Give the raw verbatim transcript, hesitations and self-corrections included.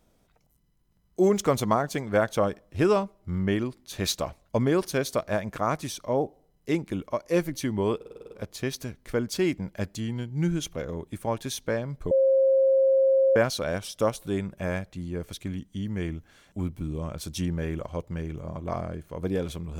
Ugens content marketing værktøj hedder Mailtester. Og Mailtester er en gratis og enkel og effektiv måde at teste kvaliteten af dine nyhedsbreve i forhold til spam på. Så er størstedelen af de forskellige e-mail udbydere, altså Gmail og Hotmail og Live og hvad de alle sammen hedder.